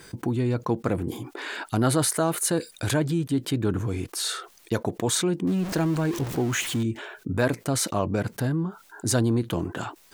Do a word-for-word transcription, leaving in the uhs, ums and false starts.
půjde jako první. A na zastávce řadí děti do dvojic. Jako poslední tramvaj opouští Berta s Albertem, za nimi Tonda.